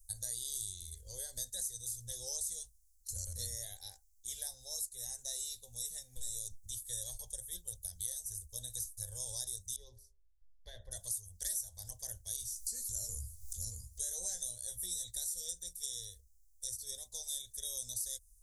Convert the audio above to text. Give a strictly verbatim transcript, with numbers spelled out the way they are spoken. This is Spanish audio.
anda ahí, obviamente, haciendo sus negocios. Eh, a Elon Musk, que anda ahí, como dije, en medio disque de bajo perfil, pero también se supone que se cerró varios deals para, para, para sus empresas, para no para el país. Sí, claro, claro. Pero bueno, en fin, el caso es de que estuvieron con él, creo, no sé,